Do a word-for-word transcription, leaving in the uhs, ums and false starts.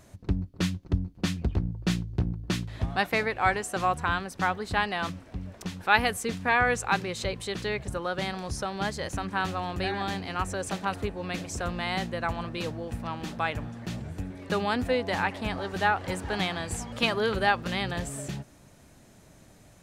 My favorite artist of all time is probably Shinedown. If I had superpowers, I'd be a shapeshifter because I love animals so much that sometimes I want to be one, and also sometimes people make me so mad that I want to be a wolf and I want to bite them. The one food that I can't live without is bananas. Can't live without bananas.